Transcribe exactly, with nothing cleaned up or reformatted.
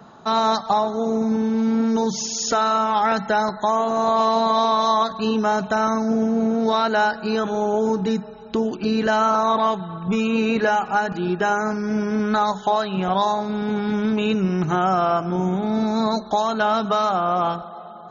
أظن الساعة قائمة ولئن رددت إلى ربي لأجدن خيرا منها منقلبا